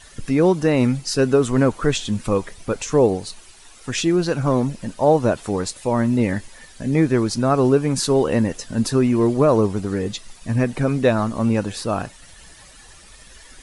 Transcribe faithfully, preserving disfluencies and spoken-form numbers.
But the old dame said those were no Christian folk, but trolls, for she was at home in all that forest far and near, and knew there was not a living soul in it until you were well over the ridge, and had come down on the other side.